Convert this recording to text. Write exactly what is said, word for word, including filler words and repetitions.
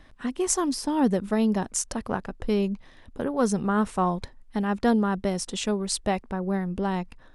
I guess I'm sorry that Vrain got stuck like a pig, but it wasn't my fault, and I've done my best to show respect by wearing black.